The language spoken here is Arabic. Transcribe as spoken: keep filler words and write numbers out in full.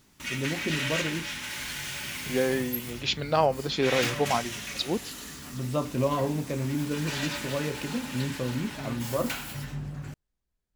اللي ممكن يتبر بيه. ي- ما يجيش منها وما يقدرش يهجم عليه، مظبوط. بالظبط، اللي هو هم كانوا ليهم زي جيش صغير كده اتنين صواريخ على البر،